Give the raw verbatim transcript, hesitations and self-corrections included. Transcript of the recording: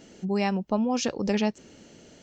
Buja mu pomôže udržať